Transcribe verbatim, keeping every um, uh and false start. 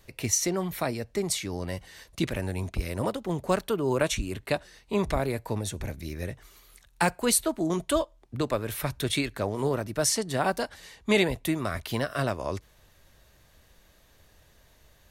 che se non fai attenzione ti prendono in pieno, ma dopo un quarto d'ora circa impari a come sopravvivere. A questo punto, dopo aver fatto circa un'ora di passeggiata, mi rimetto in macchina alla volta.